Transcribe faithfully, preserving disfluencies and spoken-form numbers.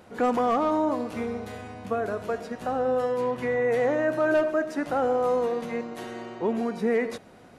कमाओगे बड़ा पछताओगे, बड़ा पछताओगे, वो मुझे